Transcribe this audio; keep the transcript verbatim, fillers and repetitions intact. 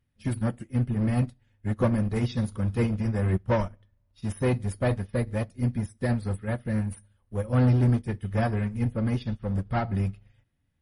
choose not to implement recommendations contained in the report. She said despite the fact that I N P I's terms of reference were only limited to gathering information from the public